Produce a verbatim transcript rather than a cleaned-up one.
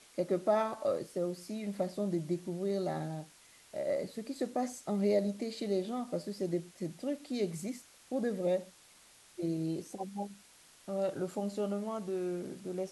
Quelque part, euh, c'est aussi une façon de découvrir la, euh, ce qui se passe en réalité chez les gens, parce que c'est des, c'est des trucs qui existent pour de vrai. Et ça montre, ouais, le fonctionnement de, de l'esprit.